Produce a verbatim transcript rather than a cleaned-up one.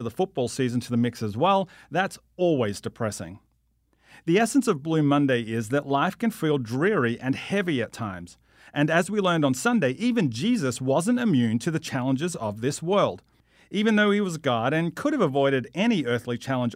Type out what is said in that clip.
the football season to the mix as well, that's always depressing. The essence of Blue Monday is that life can feel dreary and heavy at times. And as we learned on Sunday, even Jesus wasn't immune to the challenges of this world. Even though he was God and could have avoided any earthly challenge